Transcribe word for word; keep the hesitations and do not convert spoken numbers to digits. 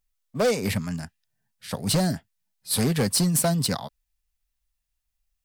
为什么呢？首先，随着金三角